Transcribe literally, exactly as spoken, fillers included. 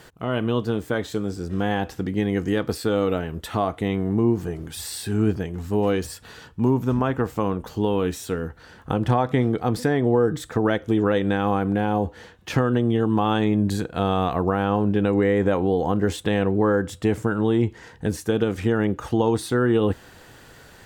All right, Militant Affection, this is Matt. The beginning of the episode, I am talking, moving, soothing voice. Move the microphone closer. I'm talking, I'm saying words correctly right now. I'm now turning your mind uh, around in a way that will understand words differently. Instead of hearing closer, you'll